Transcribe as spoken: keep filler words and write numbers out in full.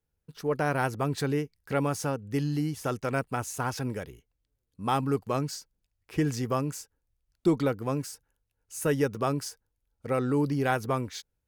पाँचवटा राजवंशले क्रमशः दिल्ली सल्तनतमा शासन गरे, मामलुक वंश, खिल्जी वंश, तुगलक वंश, सय्यद वंश र लोदी राजवंश।